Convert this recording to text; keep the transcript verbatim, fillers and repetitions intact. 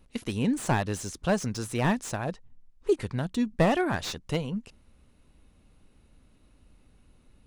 If the inside is as pleasant as the outside, we could not do better, I should think.